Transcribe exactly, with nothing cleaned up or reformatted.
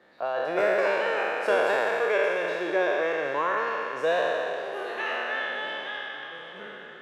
Uh, do we have any? So I forgot to mention, we've got Random Marnie. Is that?